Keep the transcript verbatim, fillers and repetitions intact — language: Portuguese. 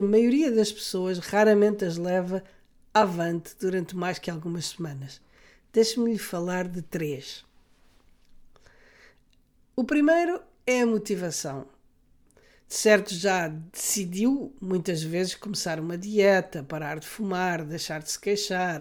a maioria das pessoas raramente as leva avante durante mais que algumas semanas. Deixe-me lhe falar de três. O primeiro é a motivação. Certo, já decidiu muitas vezes começar uma dieta, parar de fumar, deixar de se queixar,